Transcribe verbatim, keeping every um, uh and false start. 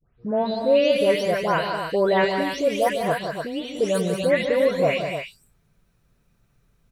मोंट्रे जलप्रपात पोलाची से लगभग तीस किलोमीटर दूर है।